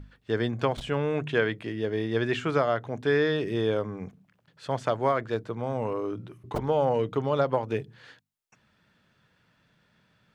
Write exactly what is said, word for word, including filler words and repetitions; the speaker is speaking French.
il y avait une tension, qu'il y avait, il y avait, il y avait des choses à raconter et euh, sans savoir exactement euh, comment, comment l'aborder.